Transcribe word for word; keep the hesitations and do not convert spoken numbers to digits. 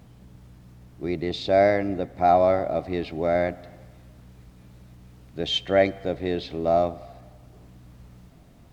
We discern the power of his word, the strength of his love,